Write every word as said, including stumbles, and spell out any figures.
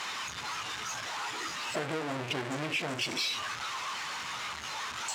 I don't want to take any chances.